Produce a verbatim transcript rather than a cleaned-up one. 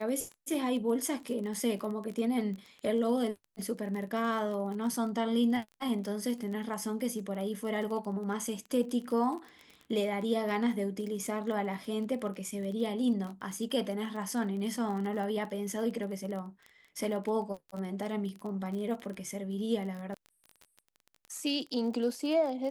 a veces hay bolsas que, no sé, como que tienen el logo del supermercado, no son tan lindas, entonces tenés razón que si por ahí fuera algo como más estético, le daría ganas de utilizarlo a la gente porque se vería lindo. Así que tenés razón, en eso no lo había pensado y creo que se lo, se lo puedo co- comentar a mis compañeros porque serviría, la verdad. Sí, inclusive desde